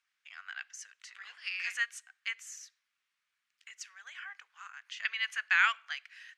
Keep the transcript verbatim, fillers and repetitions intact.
on that episode too. Really? Because it's it's it's really hard to watch. I mean, it's about like